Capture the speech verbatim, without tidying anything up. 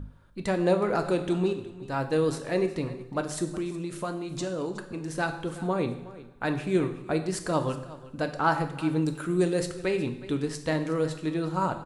It had never occurred to me that there was anything but a supremely funny joke in this act of mine, and here I discovered that I had given the cruelest pain to this tenderest little heart.